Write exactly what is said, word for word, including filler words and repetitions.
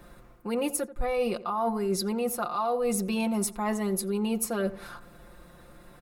We need to pray always. We need to always be in his presence. We need to